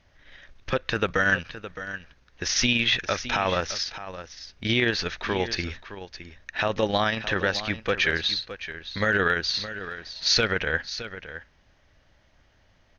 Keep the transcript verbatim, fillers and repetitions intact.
Put to the burn, to the burn. The siege the of siege Pallas, of Pallas. Years of cruelty, Years of cruelty. Held the line held to the rescue line butchers, to rescue butchers, murderers, murderers, servitor, servitor.